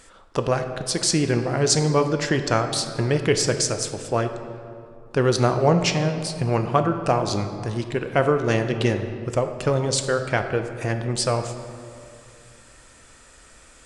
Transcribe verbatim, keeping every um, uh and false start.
The black could succeed in rising above the treetops and make a successful flight. There was not one chance in one hundred thousand that he could ever land again without killing his fair captive and himself.